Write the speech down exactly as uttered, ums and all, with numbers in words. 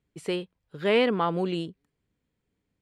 اسے غیر معمولی